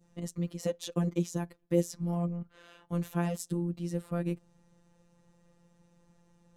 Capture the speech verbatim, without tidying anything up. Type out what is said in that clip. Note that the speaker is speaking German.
ist Miki Setsch und ich sag bis morgen. Und falls du diese Folge